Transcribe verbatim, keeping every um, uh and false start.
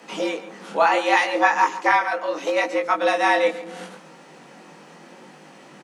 وأن يعرف أحكام الأضحية قبل ذلك.